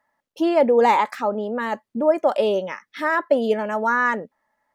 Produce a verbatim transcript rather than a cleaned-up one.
พี่ดูแล account นี้มาด้วยตัวเองอ่ะห้าปีแล้วนะว่าน